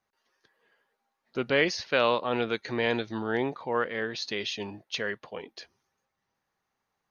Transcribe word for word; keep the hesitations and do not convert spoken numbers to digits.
The base fell under the command of Marine Corps Air Station Cherry Point.